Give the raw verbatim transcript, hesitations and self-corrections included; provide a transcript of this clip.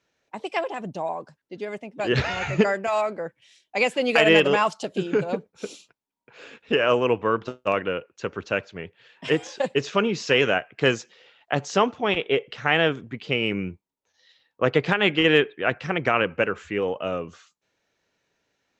I think I would have a dog. Did you ever think about yeah. getting like a guard dog? Or I guess then you got I another did. mouth to feed though. Yeah, a little burp dog to to protect me. It's it's funny you say that, because at some point it kind of became like I kind of get it. I kind of got a better feel of